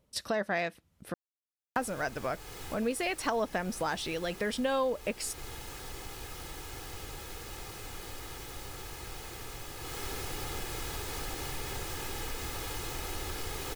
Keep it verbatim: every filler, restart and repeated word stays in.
to clarify if for hasn't read the book, when we say it's hella femme slashy, like there's no ex